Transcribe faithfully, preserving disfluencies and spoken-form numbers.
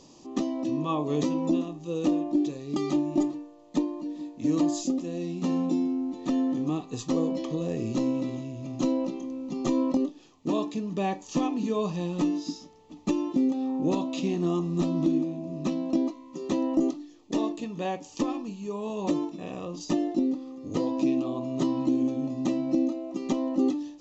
Tomorrow's another day. You'll stay, we might as well play. Walking back from your house, walking on the moon. Walking back from your house, walking on the moon.